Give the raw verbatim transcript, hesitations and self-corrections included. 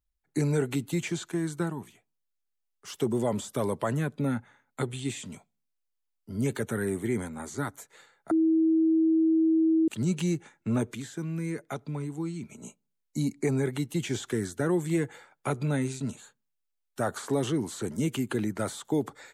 Энергетическое здоровье. Чтобы вам стало понятно, объясню. Некоторое время назад книги, написанные от моего имени, и энергетическое здоровье – одна из них. Так сложился некий калейдоскоп